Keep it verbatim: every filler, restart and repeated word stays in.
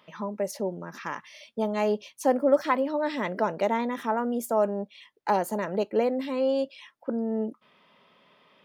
ในห้องประชุมอะค่ะยังไงเชิญคุณลูกค้าที่ห้องอาหารก่อนก็ได้นะคะเรามีโซนเอ่อสนามเด็กเล่นให้คุณ